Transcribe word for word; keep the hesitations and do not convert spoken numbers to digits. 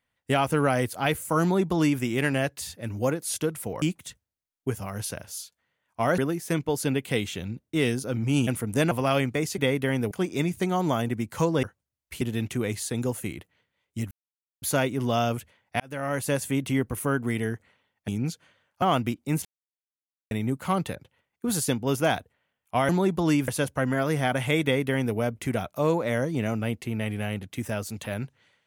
The author writes, I firmly believe the internet and what it stood for peaked with R S S. Our really simple syndication is a means, and from then of allowing basic day during the weekly anything online to be collated, repeated into a single feed. You'd website you loved, add their R S S feed to your preferred reader, means on be instantly any new content. It was as simple as that. I firmly believe R S S primarily had a heyday during the Web two point oh era, you know, nineteen ninety-nine to two thousand ten.